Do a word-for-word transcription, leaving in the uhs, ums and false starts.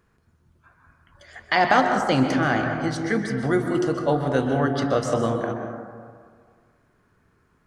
At about the same time, his troops briefly took over the lordship of Salona.